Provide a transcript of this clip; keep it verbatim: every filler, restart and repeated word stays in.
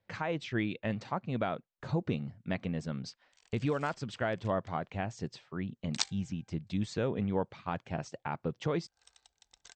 psychiatry and talking about coping mechanisms. If you are not subscribed to our podcast, it's free and easy to do so in your podcast app of choice.